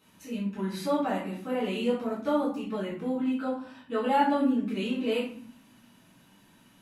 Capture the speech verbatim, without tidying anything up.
Se impulsó para que fuera leído por todo tipo de público, logrando un increíble